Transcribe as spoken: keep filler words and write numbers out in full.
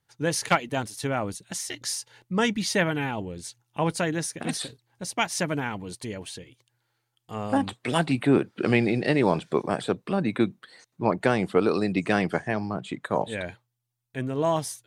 Let's cut it down to two hours. A six, maybe seven hours. I would say let's get that's, that's about seven hours D L C. Um, that's bloody good. I mean, in anyone's book, that's a bloody good like game for a little indie game for how much it costs. Yeah. In the last,